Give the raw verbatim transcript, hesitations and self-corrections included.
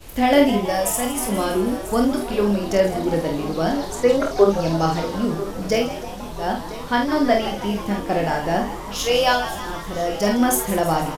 ಸ್ಥಳದಿಂದ ಸರಿಸುಮಾರು ಒಂದು ಕಿಲೋಮೀಟರ್ ದೂರದಲ್ಲಿರುವ ಸಿಂಗ್ಪುರ್ ಎಂಬ ಹಳ್ಳಿಯು ಜೈನರಿಂದ ಹನ್ನೊಂದನೇ ತೀರ್ಥಂಕರರಾದ ಶ್ರೇಯಾಂಸನಾಥರ ಜನ್ಮಸ್ಥಳವಾಗಿದೆ.